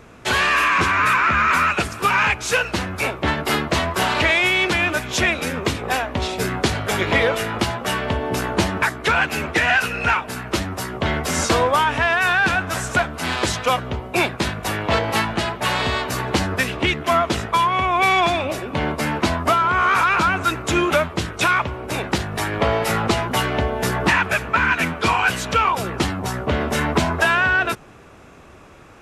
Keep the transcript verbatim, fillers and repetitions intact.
Satisfaction came in a chain reaction. Look at here. I couldn't get enough, so I had to self-destruct. Mm. The heat was on, rising to the top. Mm. Everybody going strong.